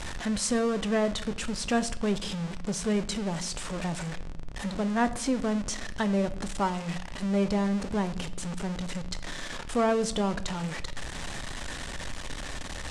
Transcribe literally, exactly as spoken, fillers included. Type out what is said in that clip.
and so a dread which was just waking was laid to rest for ever. And when Ratsey went, I made up the fire, and lay down the blankets in front of it, for I was dog-tired,